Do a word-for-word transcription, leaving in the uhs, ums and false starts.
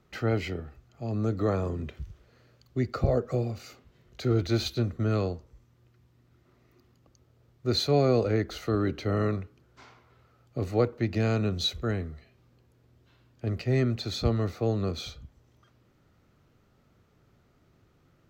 treasure on the ground we cart off to a distant mill. The soil aches for return of what began in spring and came to summer fullness.